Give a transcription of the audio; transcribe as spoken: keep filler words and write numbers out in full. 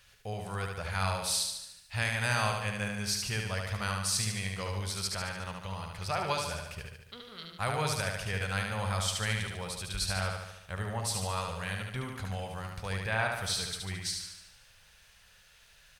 over at the house hanging out, and then this kid like come out and see me and go, who's this guy? And then I'm gone. Because I was that kid. Mm-hmm. I was that kid, and I know how strange it was to just have every once in a while a random dude come over and play dad for six weeks.